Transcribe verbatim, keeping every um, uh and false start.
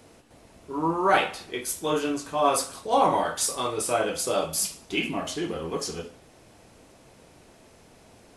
Right. Explosions cause claw marks on the side of subs. Teeth marks too, by the looks of it.